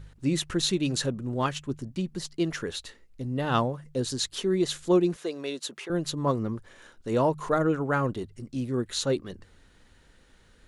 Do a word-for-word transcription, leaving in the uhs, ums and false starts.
These proceedings had been watched with the deepest interest, and now, as this curious floating thing made its appearance among them, they all crowded around it in eager excitement.